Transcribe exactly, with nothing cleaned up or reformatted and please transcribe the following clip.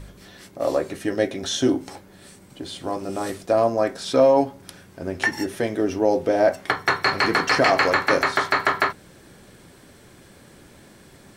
Uh, like if you're making soup, just run the knife down like so, and then keep your fingers rolled back and give a chop like this.